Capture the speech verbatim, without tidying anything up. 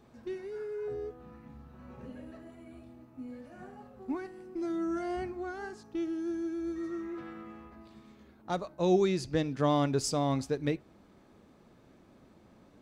When the rent was due. I've always been drawn to songs that make